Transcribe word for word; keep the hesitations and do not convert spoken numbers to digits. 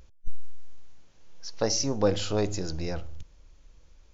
спасибо большое тебе сбер